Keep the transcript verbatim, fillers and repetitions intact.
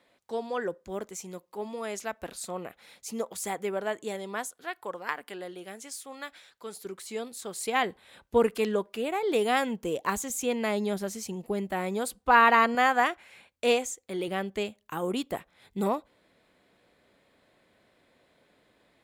cómo lo porte, sino cómo es la persona, sino, o sea, de verdad, y además recordar que la elegancia es una construcción social, porque lo que era elegante hace cien años, hace cincuenta años, para nada es elegante ahorita, ¿no?